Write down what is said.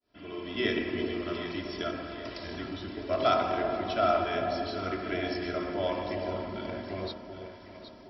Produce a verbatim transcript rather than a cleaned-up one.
Ieri, quindi una notizia eh, di cui si può parlare, ufficiale, si sono ripresi i rapporti con, eh, con la scuola.